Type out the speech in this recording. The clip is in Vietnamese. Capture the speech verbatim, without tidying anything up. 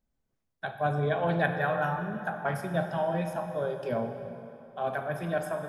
Tặng quà gì ạ? Ôi nhặt nhẽo lắm, tặng bánh sinh nhật thôi, xong rồi kiểu ờ, tặng bánh sinh nhật xong rồi